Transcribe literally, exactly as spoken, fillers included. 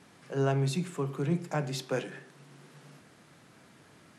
La musique folklorique a disparu.